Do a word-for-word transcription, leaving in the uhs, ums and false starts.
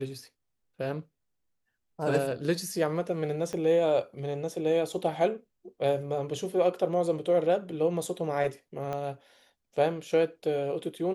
ليجاسي، فاهم؟ عارف. فليجاسي عامة من الناس اللي هي من الناس اللي هي صوتها حلو. آه، ما بشوف اكتر معظم بتوع الراب اللي هم صوتهم عادي، ما فاهم، شوية اوتو تيون